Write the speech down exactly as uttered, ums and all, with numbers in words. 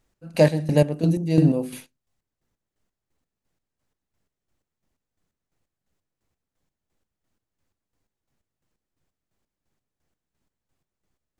Porque a gente lembra todo dia de novo.